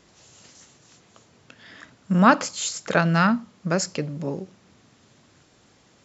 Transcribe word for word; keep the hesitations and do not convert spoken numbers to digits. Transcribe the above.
матч страна баскетбол